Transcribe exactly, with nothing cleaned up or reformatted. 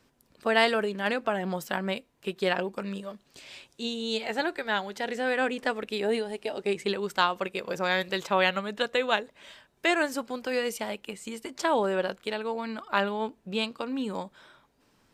fuera del ordinario para demostrarme que quiere algo conmigo. Y eso es lo que me da mucha risa ver ahorita, porque yo digo de que, ok, sí le gustaba, porque pues obviamente el chavo ya no me trata igual, pero en su punto yo decía de que si este chavo de verdad quiere algo bueno, algo bien conmigo,